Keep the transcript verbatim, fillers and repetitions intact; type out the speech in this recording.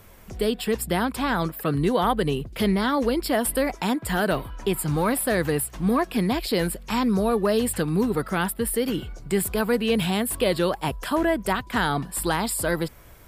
Day trips downtown from New Albany, Canal, Winchester, and Tuttle. It's more service, more connections, and more ways to move across the city. Discover the enhanced schedule at coda dot com slash service.